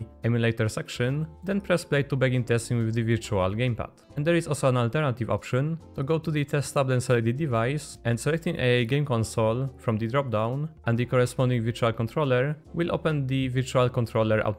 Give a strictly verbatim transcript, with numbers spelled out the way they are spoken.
emulator section, then press play to begin testing with the virtual gamepad. And there is also an alternative option to go to the test tab, then select the device, and selecting a game console from the drop-down and the corresponding virtual controller will open the virtual controller automatically.